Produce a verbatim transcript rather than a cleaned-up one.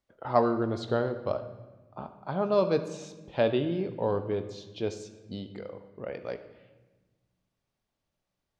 how we were going to describe it, but I don't know if it's petty or if it's just ego, right? Like,